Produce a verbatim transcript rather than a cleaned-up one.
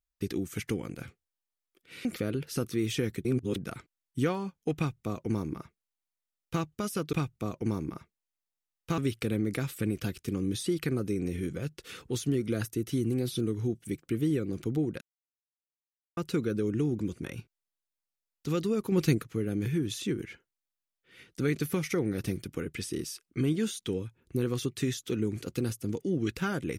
lite oförstående. En kväll satt vi i köket inbrodda. Jag och pappa och mamma. Pappa satt och pappa och mamma. Pappa vickade med gaffeln i takt till någon musik han hade in i huvudet och smygläste i tidningen som låg hopvikt bredvid honom på bordet. Pappa tuggade och log mot mig. Det var då jag kom att tänka på det där med husdjur. Det var inte första gången jag tänkte på det precis, men just då, när det var så tyst och lugnt att det nästan var outhärdligt,